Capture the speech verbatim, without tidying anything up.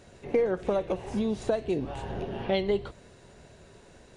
here for like a few seconds, and they